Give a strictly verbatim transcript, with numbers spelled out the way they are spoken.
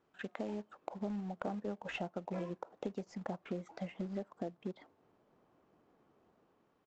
Afurika y'Epfo kuba mu mugambi wo gushaka guhirika ubutegetsi bwa Perezida Joseph Kabila